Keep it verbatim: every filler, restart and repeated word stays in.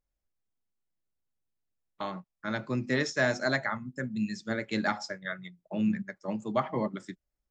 اه، انا كنت لسه اسالك عامه بالنسبه لك ايه الاحسن، يعني العوم انك تعوم في بحر ولا في